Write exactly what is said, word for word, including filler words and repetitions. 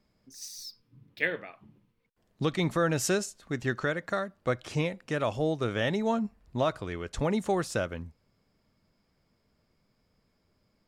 care about. Looking for an assist with your credit card, but can't get a hold of anyone? Luckily, with twenty-four seven...